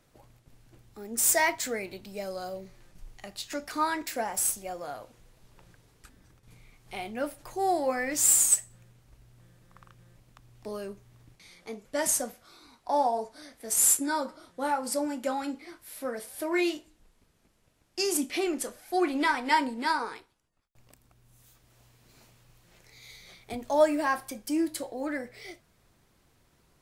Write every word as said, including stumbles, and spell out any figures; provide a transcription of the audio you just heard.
unsaturated yellow, extra contrast yellow, and of course, blue. And best of all, the snug, where I was only going for three easy payments of forty-nine ninety-nine. And all you have to do to order